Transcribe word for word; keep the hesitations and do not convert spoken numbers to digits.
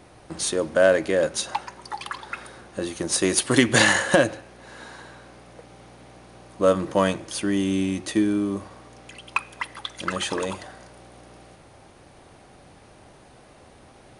Let's see how bad it gets. As you can see, it's pretty bad. eleven point three two initially.